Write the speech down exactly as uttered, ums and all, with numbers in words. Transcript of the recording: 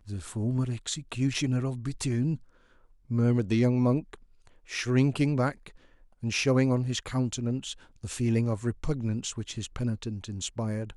"The former executioner of Bethune," murmured the young monk, shrinking back and showing on his countenance the feeling of repugnance which his penitent inspired.